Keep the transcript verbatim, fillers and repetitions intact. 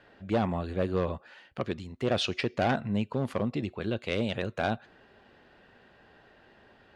abbiamo a livello proprio di intera società nei confronti di quella che è in realtà